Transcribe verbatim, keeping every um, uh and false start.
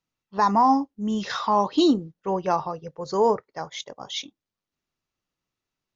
و ما می‌خواهیم رویاهای بزرگ داشته باشیم.